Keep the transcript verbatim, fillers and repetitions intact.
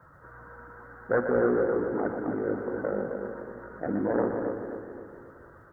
That way there was much more for her and more